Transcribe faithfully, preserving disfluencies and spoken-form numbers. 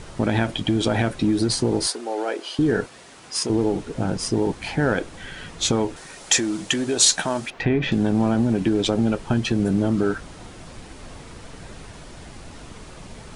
what I have to do is I have to use this little symbol right here. It's a little, uh, it's a little caret. So to do this computation, then what I'm going to do is I'm going to punch in the number